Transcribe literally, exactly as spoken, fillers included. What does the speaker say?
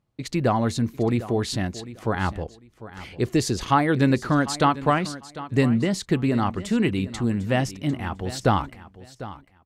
sixty dollars and forty-four cents for Apple. If this is higher than the current stock price, then this could be an opportunity to invest in Apple stock.